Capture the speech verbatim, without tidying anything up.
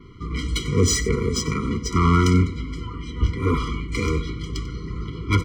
This guy's having time. Oh, God.